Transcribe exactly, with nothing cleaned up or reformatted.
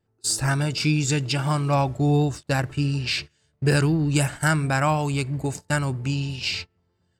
همه چیز جهان را گفت در پیش، به روی هم برای گفتن و بیش.